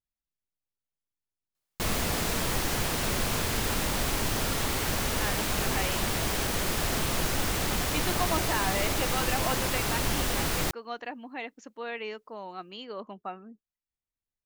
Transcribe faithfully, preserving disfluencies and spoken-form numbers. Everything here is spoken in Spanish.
Ah, no estás ahí. ¿Y tú cómo sabes que con otras, o tú te imaginas que con otras mujeres pues, se puede haber ido con amigos, con familia?